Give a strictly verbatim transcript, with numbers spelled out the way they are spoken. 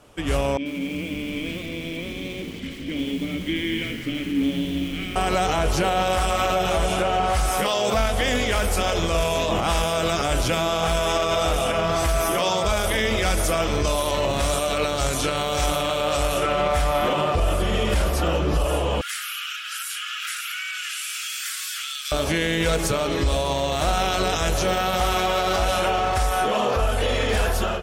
بقية الله على عجاب